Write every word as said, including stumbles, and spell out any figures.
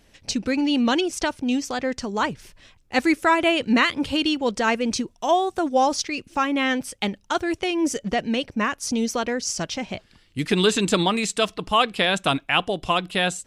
to bring the Money Stuff newsletter to life. Every Friday, Matt and Katie will dive into all the Wall Street finance and other things that make Matt's newsletter such a hit. You can listen to Money Stuff the podcast on Apple Podcasts,